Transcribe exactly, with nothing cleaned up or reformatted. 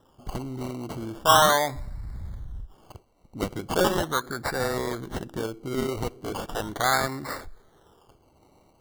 Appending to the file. Record save, record save. It should go through. Hit this ten times.